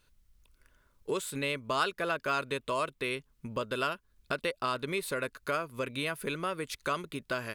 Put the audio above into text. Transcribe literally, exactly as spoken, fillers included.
ਉਸ ਨੇ ਬਾਲ ਕਲਾਕਾਰ ਦੇ ਤੌਰ 'ਤੇ 'ਬਦਲਾ' ਅਤੇ 'ਆਦਮੀ ਸੜਕ ਕਾ' ਵਰਗੀਆਂ ਫਿਲਮਾਂ ਵਿੱਚ ਕੰਮ ਕੀਤਾ ਹੈ।